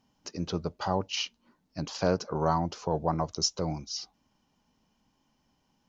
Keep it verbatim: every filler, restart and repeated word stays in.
into the pouch and felt around for one of the stones.